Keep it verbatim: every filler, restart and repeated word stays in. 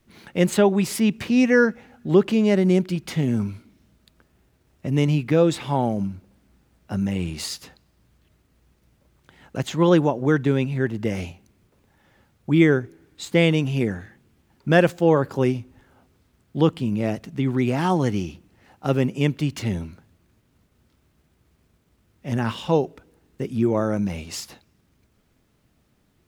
And so we see Peter looking at an empty tomb, and then he goes home amazed. That's really what we're doing here today. We are standing here, metaphorically, looking at the reality of an empty tomb. And I hope that you are amazed.